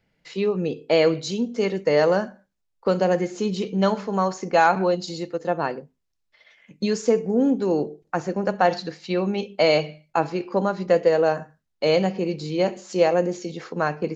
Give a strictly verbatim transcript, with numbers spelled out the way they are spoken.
Filme é o dia inteiro dela quando ela decide não fumar o cigarro antes de ir para o trabalho. E o segundo, a segunda parte do filme é a vi- como a vida dela é naquele dia se ela decide fumar aquele